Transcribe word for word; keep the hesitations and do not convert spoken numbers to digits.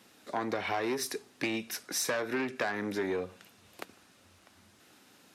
on the highest peaks several times a year.